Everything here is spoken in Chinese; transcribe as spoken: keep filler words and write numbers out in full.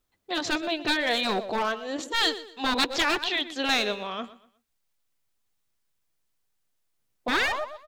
那个生命跟人有关，是某个家具之类的吗？啊？